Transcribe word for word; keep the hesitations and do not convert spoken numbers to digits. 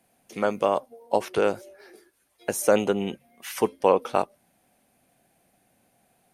member of the Essendon Football Club.